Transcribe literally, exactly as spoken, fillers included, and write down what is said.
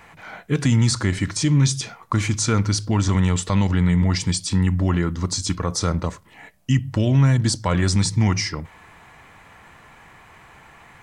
Это и низкая эффективность, коэффициент использования установленной мощности не более двадцати процентов, и полная бесполезность ночью.